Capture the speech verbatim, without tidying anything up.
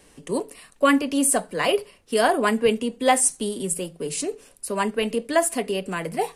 to quantity supplied. Here one twenty plus P is the equation. So one twenty plus thirty-eight madidre